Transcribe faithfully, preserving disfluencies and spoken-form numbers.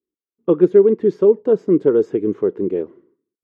Agus ar bhain tú soltas an tar a sigin fuirt an Gael?